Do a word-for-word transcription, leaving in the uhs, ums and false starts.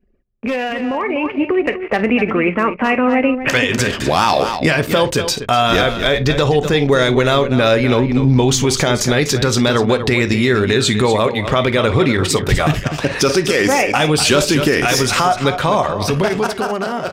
Good morning. Can you believe it's seventy degrees outside already? Wow. Yeah, I felt it. Uh, yeah. I, I did the whole thing where I went out and, uh, you know, most Wisconsinites, it doesn't matter what day of the year it is, you go out, you probably got a hoodie or something on. Just in case. Right. I was just in case. I was hot in the car. I was like, wait, what's going on?